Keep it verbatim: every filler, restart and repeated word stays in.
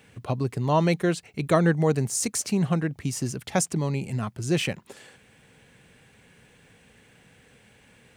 Republican lawmakers, it garnered more than sixteen hundred pieces of testimony in opposition.